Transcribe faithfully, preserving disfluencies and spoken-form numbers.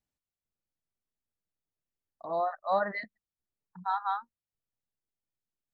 और और जैसे हाँ हाँ।